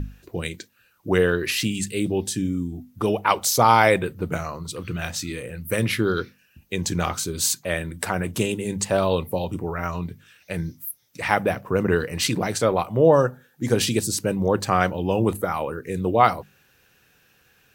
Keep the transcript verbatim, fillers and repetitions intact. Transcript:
point where she's able to go outside the bounds of Demacia and venture into Noxus and kind of gain intel and follow people around and have that perimeter. And she likes that a lot more because she gets to spend more time alone with Valor in the wild.